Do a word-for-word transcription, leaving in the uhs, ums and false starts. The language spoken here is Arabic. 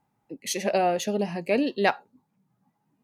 شغلها قل، لا